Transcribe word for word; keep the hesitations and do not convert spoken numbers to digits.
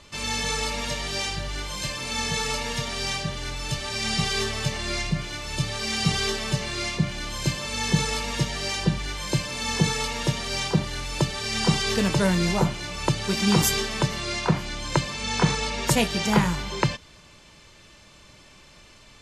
Gonna burn you up with music, take you down.